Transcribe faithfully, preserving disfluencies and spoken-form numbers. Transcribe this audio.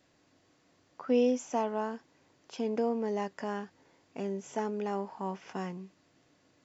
Kueh Syara Chendol Melaka and SAM Lau Hor Fun